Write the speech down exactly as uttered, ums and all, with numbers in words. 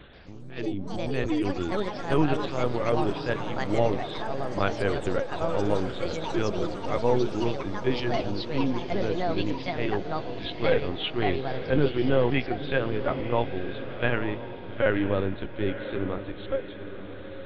Many, many others. There was a time where I would have said he was my favourite director alongside Spielberg. I've always loved his vision and the themes that he detailed displayed on screen. And as we know, he can certainly adapt novels very, very well into big cinematic spectacles.